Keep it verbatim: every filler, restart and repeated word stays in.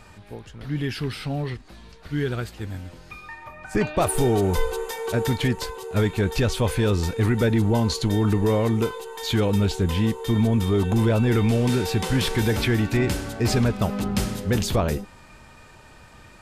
Plus les choses changent, plus elles restent les mêmes. C'est pas faux. A tout de suite avec Tears for Fears, Everybody Wants to Rule the World sur Nostalgie. Tout le monde veut gouverner le monde, c'est plus que d'actualité et c'est maintenant. Belle soirée.